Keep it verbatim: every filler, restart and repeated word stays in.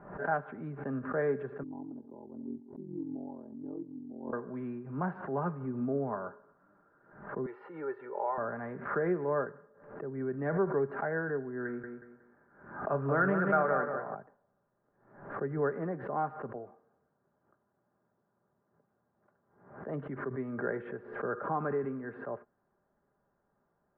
Pastor Ethan prayed just a moment ago, when we see you more and know you more, we must love you more, for we see you as you are. And I pray, Lord, that we would never grow tired or weary of learning, learning about our God, for you are inexhaustible. Thank you for being gracious, for accommodating yourself